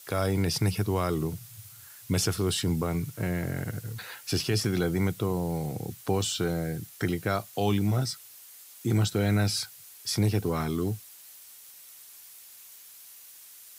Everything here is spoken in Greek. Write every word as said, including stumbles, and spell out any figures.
είναι συνέχεια του άλλου μέσα σε αυτό το σύμπαν, ε, σε σχέση δηλαδή με το πώς ε, τελικά όλοι μας είμαστε ο ένας συνέχεια του άλλου